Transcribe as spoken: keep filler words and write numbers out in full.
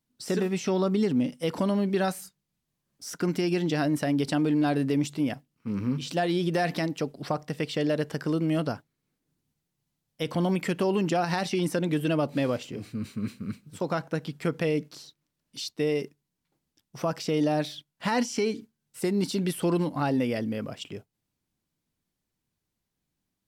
sebebi şu olabilir mi? Ekonomi biraz sıkıntıya girince, hani sen geçen bölümlerde demiştin ya. Hı hı. İşler iyi giderken çok ufak tefek şeylere takılınmıyor da. Ekonomi kötü olunca her şey insanın gözüne batmaya başlıyor. Sokaktaki köpek, işte ufak şeyler, her şey senin için bir sorun haline gelmeye başlıyor.